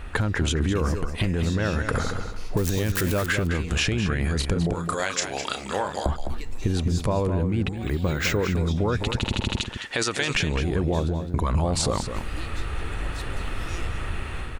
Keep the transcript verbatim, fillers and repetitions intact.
countries of Europe and in America, where the introduction of machinery has been more gradual and normal, it has been followed immediately by a shortening of working, as eventually it was in England also.